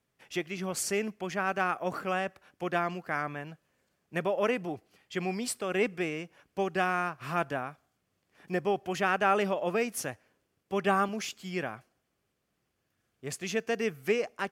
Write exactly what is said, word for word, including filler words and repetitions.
že když ho syn požádá o chléb, podá mu kámen, nebo o rybu, že mu místo ryby podá hada, nebo požádá-li ho o vejce, podá mu štíra. Jestliže tedy vy a